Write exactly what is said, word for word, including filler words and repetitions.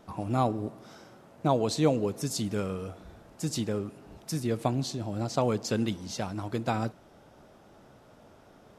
好，那我那我是用我自己的自己的自己的方式，好，那稍微整理一下，然后跟大家。